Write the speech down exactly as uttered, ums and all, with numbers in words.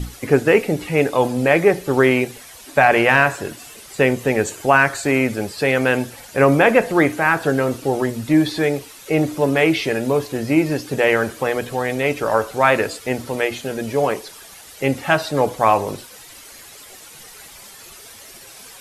because they contain omega three fatty acids. Same thing as flax seeds and salmon. And omega three fats are known for reducing inflammation. And most diseases today are inflammatory in nature. Arthritis, inflammation of the joints, intestinal problems.